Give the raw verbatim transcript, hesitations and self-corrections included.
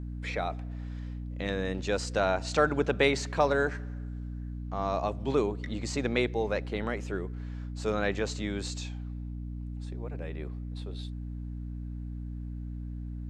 shop. And then just uh, started with a base color uh, of blue. You can see the maple that came right through. So then I just used, let's see, what did I do? This was